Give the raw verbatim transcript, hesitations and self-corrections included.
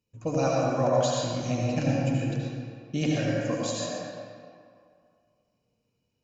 Pull out the rocks and encountered. He heard a footstep.